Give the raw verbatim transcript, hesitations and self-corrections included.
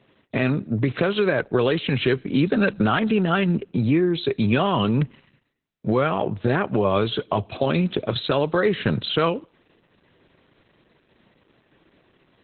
And because of that relationship, even at ninety-nine years young, well, that was a point of celebration. So